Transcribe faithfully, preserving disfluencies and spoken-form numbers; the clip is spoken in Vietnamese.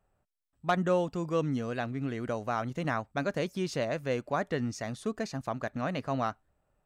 Bando thu gom nhựa làm nguyên liệu đầu vào như thế nào? Bạn có thể chia sẻ về quá trình sản xuất các sản phẩm gạch ngói này không ạ? À?